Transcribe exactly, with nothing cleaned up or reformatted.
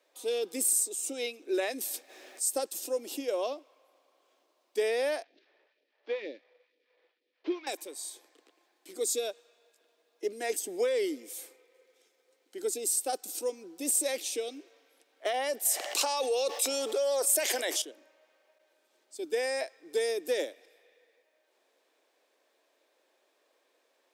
uh, this swing length, start from here, there, there, two meters, because uh, it makes wave, because it starts from this action, adds power to the second action. So there, there, there.